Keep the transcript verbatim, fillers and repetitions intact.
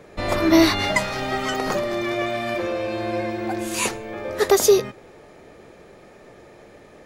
ごめん。私